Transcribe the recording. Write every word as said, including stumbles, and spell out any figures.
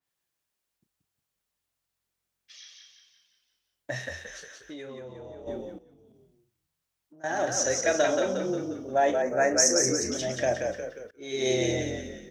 Eu Não, isso aí cada um vai vai no seu ritmo, né, cara. E